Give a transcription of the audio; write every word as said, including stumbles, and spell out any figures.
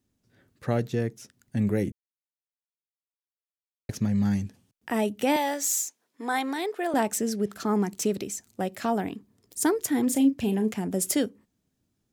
projects, and grades. Relax my mind. I guess my mind relaxes with calm activities like coloring. Sometimes I paint on canvas too.